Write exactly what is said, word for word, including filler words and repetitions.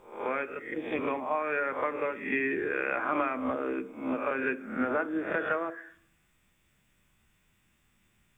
سلوم‌های کارداشی همه مسائل نظر گرفته شود